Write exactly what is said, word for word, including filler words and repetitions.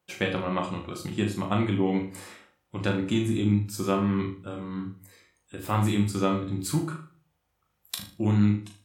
später mal machen und du hast mich jedes Mal angelogen. Und dann gehen sie eben zusammen, ähm, fahren sie eben zusammen mit dem Zug und